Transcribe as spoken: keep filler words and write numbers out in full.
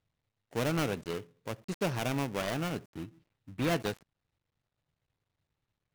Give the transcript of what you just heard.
କୋରାନର ଯେ ପଚିଶ ହାରାମ ବୟାନ ଅଛି, ବିଆଜ